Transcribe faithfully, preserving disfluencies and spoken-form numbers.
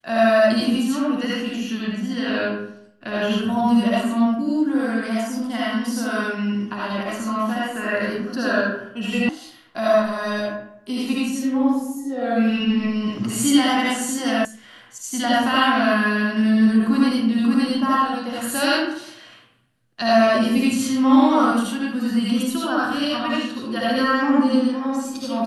Euh, et effectivement, peut-être que je me dis, euh, euh, je prends deux personnes en couple, le garçon qui annonce euh, à la personne en face, euh, écoute, euh, je vais... Euh, effectivement, si, euh, si, la, si, euh, si la femme euh, ne, ne connaît, ne connaît pas l'autre personne, euh, effectivement, euh, tu peux te poser des questions. Après, en fait, je trouve qu'il y a énormément d'éléments aussi qui rentrent